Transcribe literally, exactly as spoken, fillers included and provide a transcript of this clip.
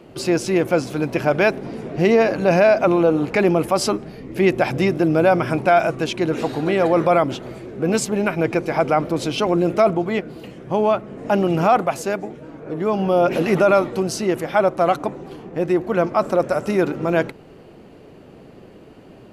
السياسية فازت في الانتخابات هي لها الكلمة الفصل في تحديد الملامح نتاع التشكيل الحكومية والبرامج. بالنسبة لنا نحن كاتحاد العام التونسي الشغل اللي نطالبوا به هو أنه نهار بحسابه اليوم الإدارة التونسية في حالة ترقب، هذه كلها مأثرة تأثير مناك